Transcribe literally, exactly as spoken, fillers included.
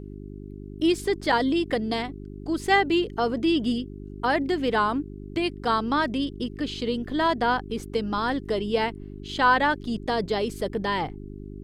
इस चाल्ली कन्नै कुसै बी अवधि गी अर्धविराम ते कामा दी इक श्रृंखला दा इस्तेमाल करियै शारा कीता जाई सकदा ऐ।